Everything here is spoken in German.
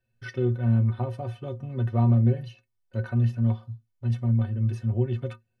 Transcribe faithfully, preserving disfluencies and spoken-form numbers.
Stück, ähm, Haferflocken mit warmer Milch. Da kann ich dann auch manchmal mal hier 'n bisschen Honig mit